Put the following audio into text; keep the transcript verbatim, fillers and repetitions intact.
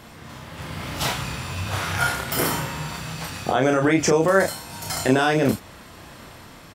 I'm going to reach over and now I'm going to